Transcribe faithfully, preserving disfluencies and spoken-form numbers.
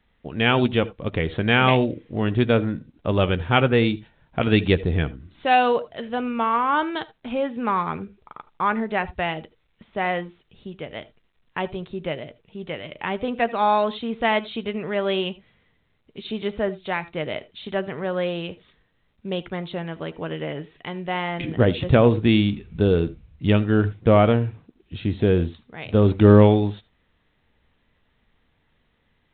now we jump. Okay, so now okay. we're in two thousand eleven. How do they how do they get to him? So the mom, his mom, on her deathbed says he did it. I think he did it. He did it. I think that's all she said. She didn't really. She just says Jack did it. She doesn't really make mention of like what it is. And then right, she tells the the younger daughter. She says right. those girls.